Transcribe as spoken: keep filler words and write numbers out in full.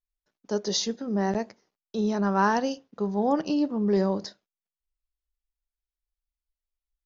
Dat de supermerk yn jannewaarje gewoan iepen bliuwt.